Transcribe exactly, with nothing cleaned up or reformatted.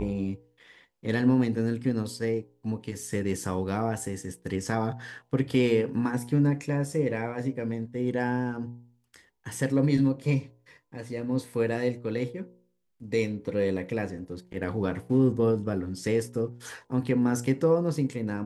eh, era el momento en el que uno se, como que se desahogaba, se desestresaba, porque más que una clase era básicamente ir a hacer lo mismo que hacíamos fuera del colegio, dentro de la clase. Entonces, era jugar fútbol, baloncesto, aunque más que todo nos inclinábamos